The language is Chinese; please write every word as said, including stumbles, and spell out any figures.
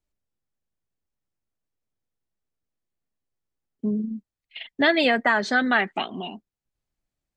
嗯，那你有打算买房吗？